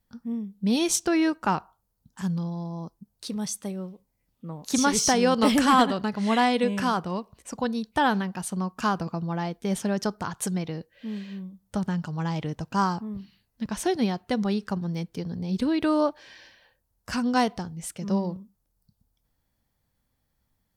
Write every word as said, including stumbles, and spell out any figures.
うん、名刺というか、あのー、来ましたよの。来ましたよのカード、なんかもらえるカード、えー、そこに行ったらなんかそのカードがもらえて、それをちょっと集めるとなんかもらえるとか、うんうん、なんかそういうのやってもいいかもねっていうのね、いろいろ考えたんですけど、うん、